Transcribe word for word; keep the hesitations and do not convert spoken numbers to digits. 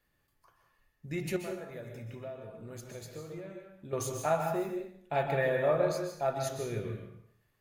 Dicho material titulado Nuestra historia los hace acreedores a disco de oro.